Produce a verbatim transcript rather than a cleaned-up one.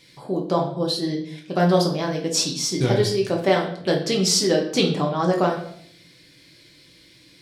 互动，或是给观众什么样的一个启示，它就是一个非常冷静式的镜头，然后再观